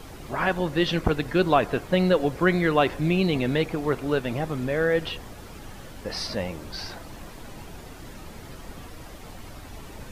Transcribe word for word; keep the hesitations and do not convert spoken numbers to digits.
Rival vision for the good life, the thing that will bring your life meaning and make it worth living. Have a marriage that sings.